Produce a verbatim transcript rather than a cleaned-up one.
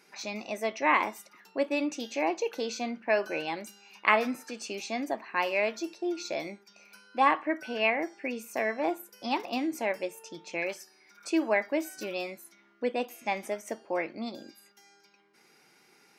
action is addressed within teacher education programs at institutions of higher education that prepare pre-service and in-service teachers to work with students with extensive support needs.